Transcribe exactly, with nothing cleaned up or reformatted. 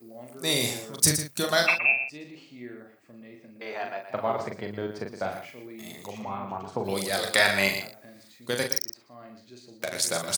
Niin, mutta sitten kyllä mä... Eihän että varsinkin nyt sitten niin kun maailman sulun jälkeen, niin kuitenkin tämmöistä